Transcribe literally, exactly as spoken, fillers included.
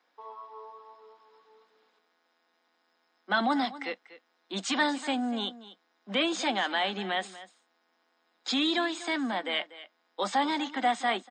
まもなくいちばん線に電車が参ります。黄色い線までお下がりください。